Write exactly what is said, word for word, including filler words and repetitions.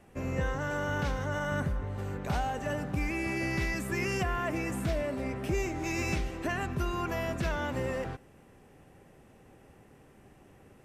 काजल की सियाही से लिखी है तूने जाने।